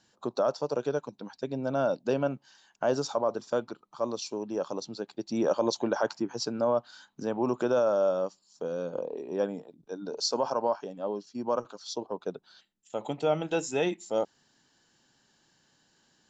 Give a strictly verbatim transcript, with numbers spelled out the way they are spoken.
كنت قعدت فترة كده كنت محتاج إن أنا دايمًا عايز أصحى بعد الفجر، أخلّص شغلي، أخلّص مذاكرتي، أخلّص كل حاجتي، بحيث إن هو زي ما بيقولوا كده في يعني ال الصباح رباح يعني أو في بركة في الصبح وكده. فكنت باعمل ده إزاي؟ ف